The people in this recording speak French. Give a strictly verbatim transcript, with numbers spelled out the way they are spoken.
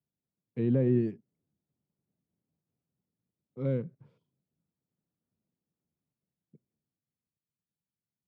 Et là, il ouais.